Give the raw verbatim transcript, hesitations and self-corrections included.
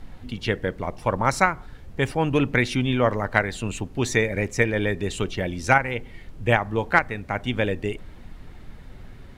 pe platforma sa, pe fondul presiunilor la care sunt supuse rețelele de socializare de a bloca tentativele de